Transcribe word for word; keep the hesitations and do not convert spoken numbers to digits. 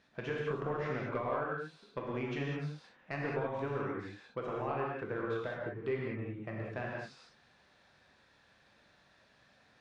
A just proportion of guards, of legions, and of auxiliaries was allotted for their respective dignity and defense.